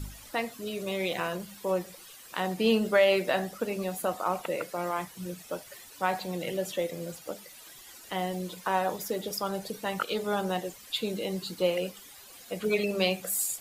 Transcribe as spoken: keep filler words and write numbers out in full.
Thank you, Mary Ann, for um, being brave and putting yourself out there by writing this book, writing and illustrating this book. And I also just wanted to thank everyone that has tuned in today. It really makes